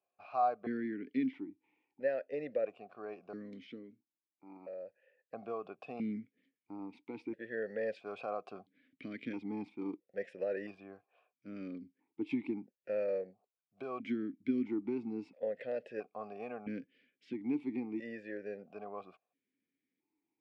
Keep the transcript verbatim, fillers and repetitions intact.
high barrier to entry. Now anybody can create their own show uh, and build a team, uh, especially if you're here in Mansfield. Shout out to Podcast Mansfield. Makes it a lot easier. Um, but you can um, build your build your business on content on the internet significantly easier than, than it was before.